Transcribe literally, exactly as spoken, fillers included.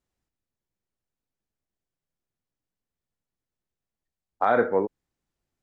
عارف والله.